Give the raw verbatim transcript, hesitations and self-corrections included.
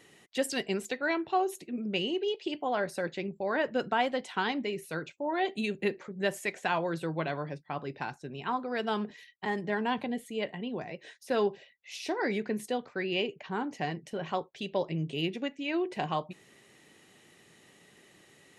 just an Instagram post, maybe people are searching for it, but by the time they search for it, you it, the six hours or whatever has probably passed in the algorithm, and they're not going to see it anyway. So sure, you can still create content to help people engage with you, to help